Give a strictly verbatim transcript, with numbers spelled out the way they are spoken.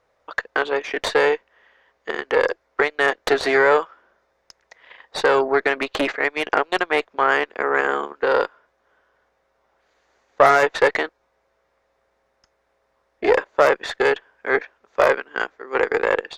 as I should say, and uh, bring that to zero. So we're going to be keyframing. I'm going to make mine around uh, five seconds. Yeah, five is good, or five and a half, or whatever that is.